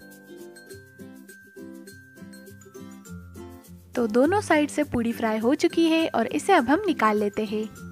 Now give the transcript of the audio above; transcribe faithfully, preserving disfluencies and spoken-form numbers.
तो दोनों साइड से पूड़ी फ्राई हो चुकी है और इसे अब हम निकाल लेते हैं।